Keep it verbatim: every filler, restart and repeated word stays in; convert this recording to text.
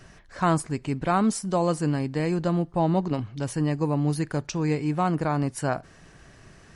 Hanslick i Brahms dolaze na ideju da mu pomognu, da se njegova muzika čuje i van granica